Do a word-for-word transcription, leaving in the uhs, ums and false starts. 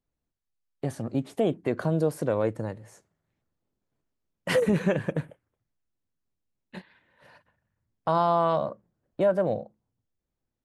いや、その行きたいっていう感情すら湧いてないです。ああ、いや、でも、